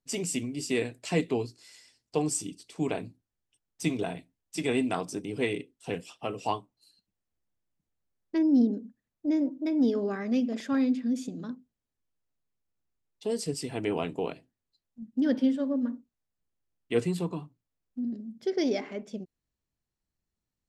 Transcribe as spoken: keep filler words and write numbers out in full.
进行一些太多东西突然进来，这个你脑子你会很很慌。那你那那你有玩那个双人成行吗？双人成行还没玩过哎。你有听说过吗？有听说过。嗯，这个也还挺。